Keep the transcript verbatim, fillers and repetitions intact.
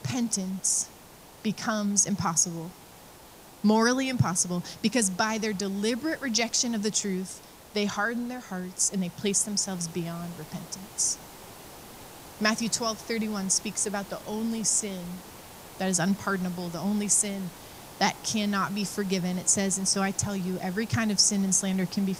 repentance becomes impossible, morally impossible, because by their deliberate rejection of the truth, they harden their hearts and they place themselves beyond repentance. Matthew twelve thirty-one speaks about the only sin that is unpardonable, the only sin that cannot be forgiven. It says, and so I tell you, every kind of sin and slander can be